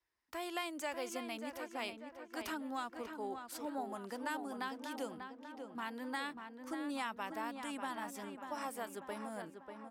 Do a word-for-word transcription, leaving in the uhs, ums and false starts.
Tie line जागायजेननायनि थाखाय गोथां मुवाफोरखौ समाव मोनगोन ना मोना गिदों, मानोना खुननि आबादा दैबानाजों खहा जाजोब्बायमोन।